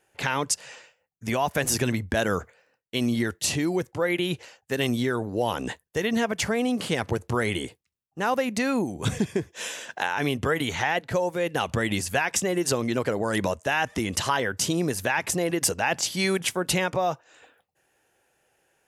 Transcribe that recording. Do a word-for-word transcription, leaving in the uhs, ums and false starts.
count, the offense is going to be better in year two with Brady than in year one. They didn't have a training camp with Brady. Now they do. I mean, Brady had COVID. Now Brady's vaccinated, so you're not going to worry about that. The entire team is vaccinated, so that's huge for Tampa.